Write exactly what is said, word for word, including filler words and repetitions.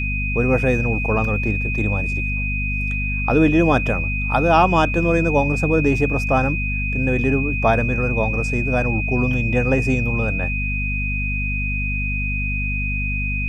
ഒരുപക്ഷെ ഇതിന് ഉൾക്കൊള്ളാൻ തുടങ്ങി തീരുമാനിച്ചിരിക്കുന്നു. അത് വലിയൊരു മാറ്റമാണ്. അത് ആ മാറ്റം എന്ന് പറയുന്നത് കോൺഗ്രസ് പോലെ ദേശീയ പ്രസ്ഥാനത്തിൻ്റെ വലിയൊരു പാരമ്പര്യമുള്ളൊരു കോൺഗ്രസ് ഇത് കാരണം ഉൾക്കൊള്ളുന്നു, ഇൻറ്റേർണലൈസ് ചെയ്യുന്നുള്ളത് തന്നെ